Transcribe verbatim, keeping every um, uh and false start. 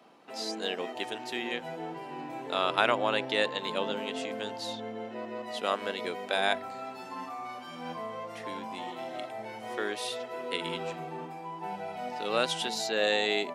then it'll give them to you. Uh, I don't want to get any Elden Ring achievements, so I'm going to go back to the first page. So let's just say